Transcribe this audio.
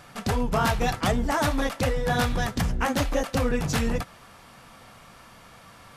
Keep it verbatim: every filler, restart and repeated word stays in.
பூவாக அள்ளாம கெல்லாம அடக்க துடிச்சிரு